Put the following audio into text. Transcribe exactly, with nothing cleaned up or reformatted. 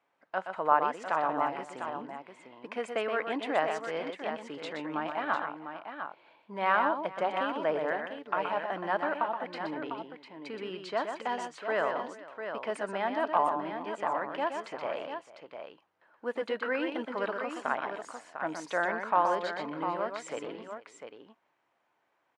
of Pilates Style magazine because they were interested in featuring my app. Now, a decade later, I have another opportunity to be just as thrilled because Amanda Altman is our guest today. With a degree in political science from Stern College in New York City,